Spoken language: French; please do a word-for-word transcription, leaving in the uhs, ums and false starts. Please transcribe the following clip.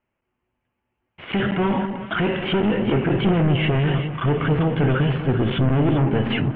Serpents, reptiles et petits mammifères représentent le reste de son alimentation.